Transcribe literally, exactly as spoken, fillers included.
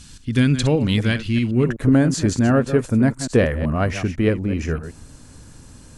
He then told me that he would commence his narrative the next day when I should be at leisure.